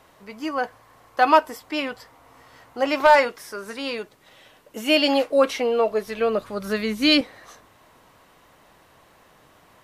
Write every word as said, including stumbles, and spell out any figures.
Убедила. Томаты спеют, наливаются, зреют. Зелени очень много, зеленых вот завязей.